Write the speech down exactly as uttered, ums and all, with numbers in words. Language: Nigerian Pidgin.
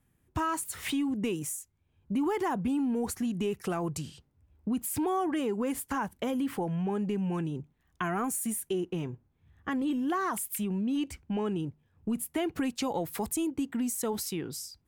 past few days, the weather been mostly dey cloudy with small rain wey start early for Monday morning around six a m and e last till mid-morning with temperature of fourteen degrees Celsius.